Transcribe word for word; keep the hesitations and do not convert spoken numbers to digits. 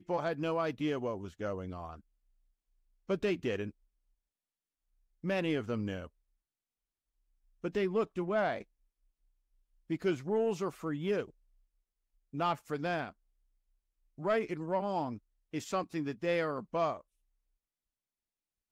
People had no idea what was going on. But they didn't. Many of them knew. But they looked away. Because rules are for you, not for them. Right and wrong is something that they are above.